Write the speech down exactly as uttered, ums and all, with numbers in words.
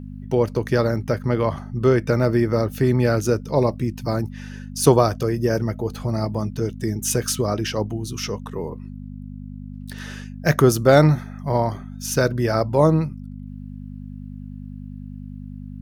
riportok jelentek meg a Böjte nevével fémjelzett alapítvány szovátai gyermekotthonában történt szexuális abúzusokról. Eközben a Szerbiában